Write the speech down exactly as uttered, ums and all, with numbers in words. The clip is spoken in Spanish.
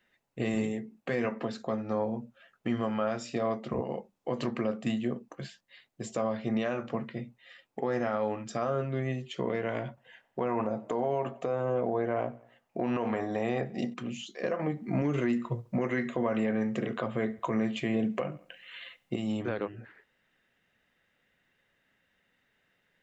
Eh, pero pues cuando mi mamá hacía otro, otro platillo, pues estaba genial porque o era un sándwich, o era, o era una torta, o era un omelette, y pues era muy, muy rico, muy rico variar entre el café con leche y el pan. Y Claro. mm,